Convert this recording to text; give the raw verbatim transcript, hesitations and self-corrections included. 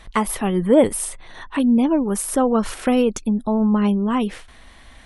As for this, I never was so afraid in all my life.